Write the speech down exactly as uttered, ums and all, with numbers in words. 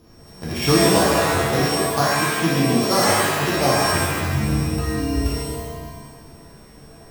And to show you how that, I actually inside the box.